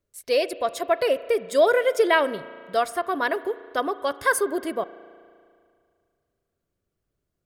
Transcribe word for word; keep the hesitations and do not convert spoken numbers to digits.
Stage ପଛପଟେ ଏତେ ଜୋରରେ ଚିଲ୍ଲାଅନି । ଦର୍ଶକମାନଙ୍କୁ ତମ କଥା ଶୁଭୁଥିବ ।